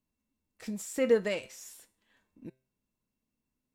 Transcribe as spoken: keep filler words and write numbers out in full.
consider this.